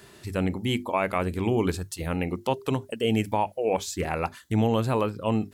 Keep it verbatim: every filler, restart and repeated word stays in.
siitä on niin kuin viikko aikaa jotenkin luulisi, että siihen on niin kuin tottunut, että ei niitä vaan ole siellä. Niin mulla on sellaiset, on